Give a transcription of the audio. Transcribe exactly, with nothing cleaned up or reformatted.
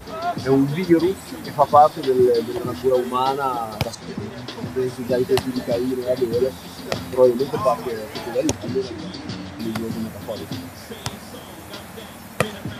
È un virus che fa parte del, della natura umana da penso già i tempi di Caino e Abele, probabilmente parte da lì, allora, il metaforico.